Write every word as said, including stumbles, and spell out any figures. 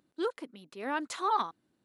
Look at me, dear, I'm Tom.